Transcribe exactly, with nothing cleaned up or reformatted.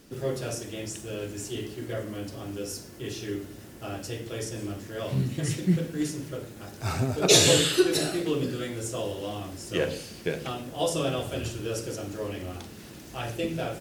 The protests against the, the C A Q government on this issue uh, take place in Montreal. That's a good reason for that. But people, people have been doing this all along. So. Yes, yes. Um, also, and I'll finish with this because I'm droning on, I think that